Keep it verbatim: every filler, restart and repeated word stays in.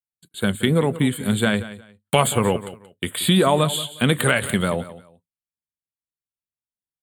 zijn vinger ophief en zei: Pas erop, ik zie alles en ik krijg je wel.